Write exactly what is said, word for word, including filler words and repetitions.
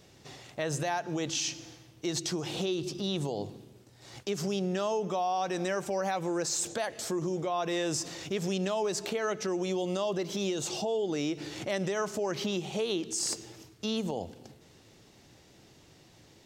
as that which is to hate evil. If we know God and therefore have a respect for who God is, if we know His character, we will know that He is holy and therefore He hates evil.